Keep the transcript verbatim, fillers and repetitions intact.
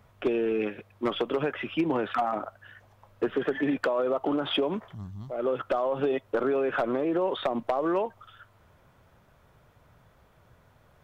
que nosotros exigimos esa ese certificado de vacunación uh-huh. para los estados de Río de Janeiro, San Pablo,